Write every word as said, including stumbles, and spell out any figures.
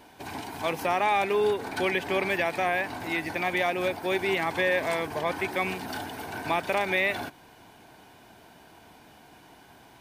और सारा आलू कोल्ड स्टोर में जाता है। ये जितना भी आलू है, कोई भी यहाँ पे बहुत ही कम मात्रा में